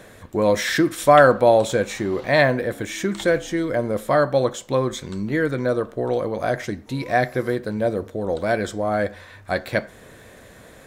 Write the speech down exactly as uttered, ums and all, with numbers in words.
will shoot fireballs at you. And if it shoots at you and the fireball explodes near the nether portal, it will actually deactivate the nether portal. That is why I kept